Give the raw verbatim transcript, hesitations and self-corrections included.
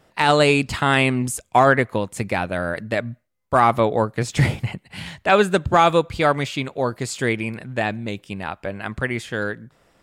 L A Times article together that Bravo orchestrated. That was the Bravo P R machine orchestrating them making up. And I'm pretty sure